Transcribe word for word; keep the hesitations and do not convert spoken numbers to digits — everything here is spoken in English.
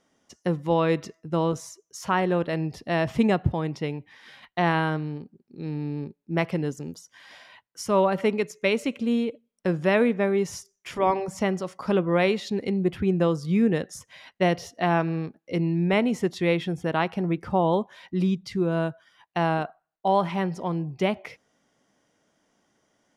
avoid those siloed and uh, finger pointing um, mm, mechanisms. So I think it's basically a very, very strong sense of collaboration in between those units that um, in many situations that I can recall lead to a, a all hands on deck